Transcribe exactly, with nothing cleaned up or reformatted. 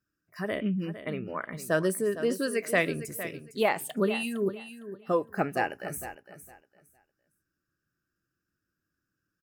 cut it, mm-hmm. cut it anymore. anymore. So this is so this, this was exciting this was to exciting see. To yes. What yes. do you what do you hope comes out of this? Out of this?